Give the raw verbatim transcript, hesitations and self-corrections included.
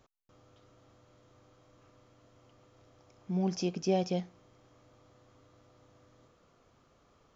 мультик дядя